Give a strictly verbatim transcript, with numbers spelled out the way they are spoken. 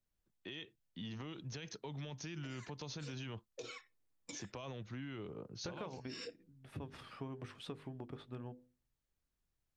et il veut direct augmenter le potentiel des humains. C'est pas non plus. euh, ça va, D'accord, hein. mais enfin, pff, ouais, moi je trouve ça fou, moi personnellement.